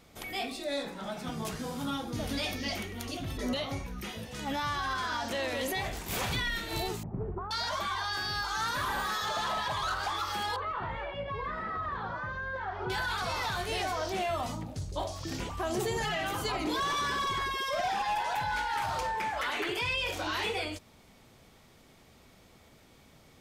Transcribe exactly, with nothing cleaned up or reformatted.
네. 동시에 다 같이 한번 표 하나, 둘, 셋. 네, 네. 이렇게. 네. 하나, 둘, 셋. 아니에요, 아니에요. 어? 당신은 엠씨입니다.